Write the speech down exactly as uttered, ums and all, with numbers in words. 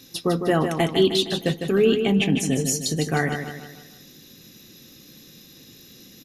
were built at each of the three entrances to the garden.